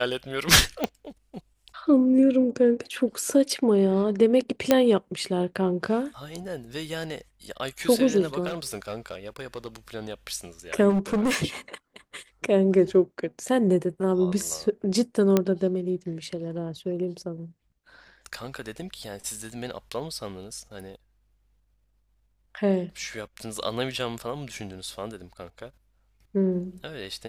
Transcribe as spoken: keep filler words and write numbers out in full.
etmiyorum. Anlıyorum kanka. Çok saçma ya. Demek ki plan yapmışlar kanka. Aynen ve yani ya I Q Çok seviyelerine bakar üzüldüm. mısın kanka? Yapa yapa da bu planı yapmışsınız ya. Kampı kanka çok kötü. Sen ne dedin abi? Biz Vallahi. sö- cidden orada demeliydin bir şeyler ha. Söyleyeyim sana. Kanka dedim ki yani siz dedim beni aptal mı sandınız? Hani He. şu yaptığınızı anlamayacağımı falan mı düşündünüz falan dedim kanka. Hmm. Öyle işte